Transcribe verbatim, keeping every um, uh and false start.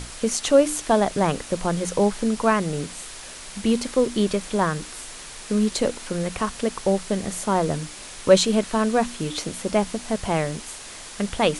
His choice fell at length upon his orphan grandniece, beautiful Edith Lance, whom he took from the Catholic Orphan Asylum, where she had found refuge since the death of her parents, and placed